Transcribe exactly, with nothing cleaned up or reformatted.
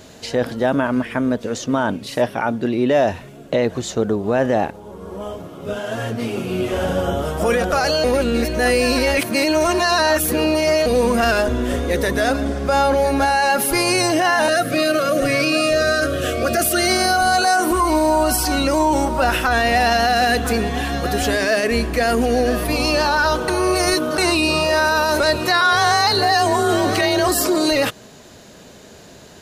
sheekh jaamac maxamed cusmaan sheekh cabdulilaah ee ku soo dhawaada خلق الاثنين يكدلون أسنئها يتدبر ما فيها بروية وتصير له أسلوب حياة وتشاركه في عقل الدنيا فتعالوا كي نصلح